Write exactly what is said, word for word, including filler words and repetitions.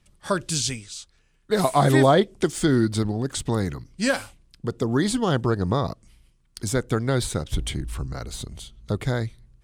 heart disease. Now, I Fif- like the foods, and we'll explain them. Yeah. But the reason why I bring them up is that they're no substitute for medicines, okay?